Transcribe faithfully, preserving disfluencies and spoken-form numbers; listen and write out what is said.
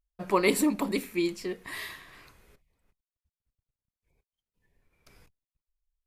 giapponese è un po' difficile.